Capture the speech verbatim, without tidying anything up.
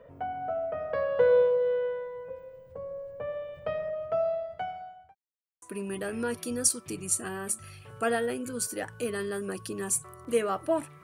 Las primeras máquinas utilizadas para la industria eran las máquinas de vapor.